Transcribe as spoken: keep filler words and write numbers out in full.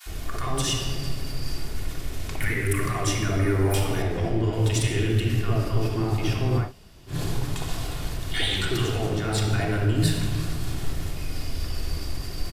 感じという感じが見えますね。温度这些地方automatisch online. Ja, je kunt als organisatie bijna niet